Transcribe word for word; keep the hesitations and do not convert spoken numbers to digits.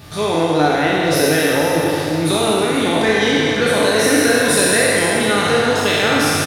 Oh, la reine de soleil, oh, nous allons, oui, ils ont payé, puis là, ils sont allés s'installer au soleil, ils ont mis une antenne haute fréquence.